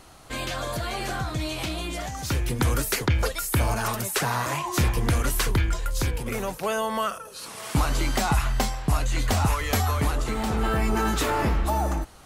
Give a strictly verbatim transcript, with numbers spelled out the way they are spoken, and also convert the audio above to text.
Chicken noodle soup, salt on the side. Chicken noodle soup, chicken noodle. Y no puedo más. Machica, machica, oye, oye.